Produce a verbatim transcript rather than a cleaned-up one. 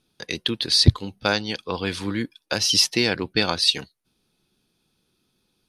et toutes ses compagnes auraient voulu assister à l'opération.